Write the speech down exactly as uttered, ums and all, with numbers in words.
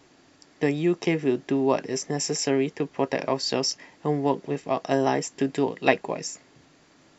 the U K will do what is necessary to protect ourselves and work with our allies to do likewise